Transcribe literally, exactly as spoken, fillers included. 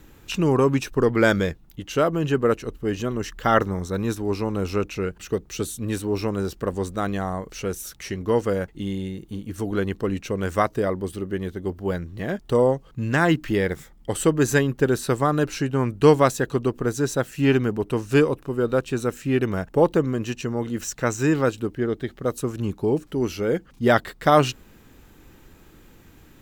zaczną robić problemy i trzeba będzie brać odpowiedzialność karną za niezłożone rzeczy, na przykład przez niezłożone ze sprawozdania przez księgowe i, i, i w ogóle niepoliczone waty albo zrobienie tego błędnie, to najpierw osoby zainteresowane przyjdą do was jako do prezesa firmy, bo to wy odpowiadacie za firmę. Potem będziecie mogli wskazywać dopiero tych pracowników, którzy jak każdy